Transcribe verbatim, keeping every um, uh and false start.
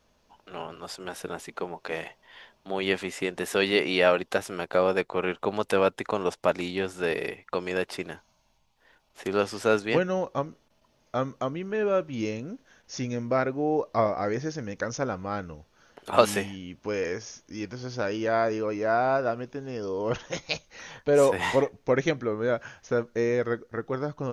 No, no se me hacen así como que muy eficientes. Oye, y ahorita se me acaba de ocurrir, ¿cómo te va a ti con los palillos de comida china? ¿Sí los usas bien? Bueno, a, a- a mí me va bien, sin embargo, a, a veces se me cansa la mano. Oh, sí, Y pues, y entonces ahí ya digo, ya, dame tenedor. sí. Pero, por, por ejemplo, mira, o sea, eh, re- ¿recuerdas cuando